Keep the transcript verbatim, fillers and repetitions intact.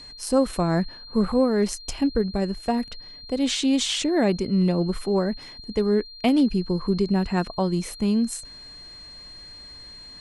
So far, her horror is tempered by the fact that she is sure I didn't know before that there were any people who did not have all these things.